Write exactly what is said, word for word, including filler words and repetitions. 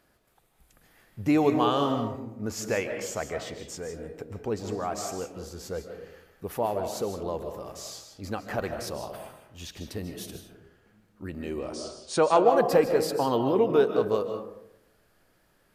deal with my own mistakes, I guess you could say. The, the places where I slipped is to say, the Father is so in love with us. He's not cutting us off. He just continues to renew us. So I want to take us on a little bit of a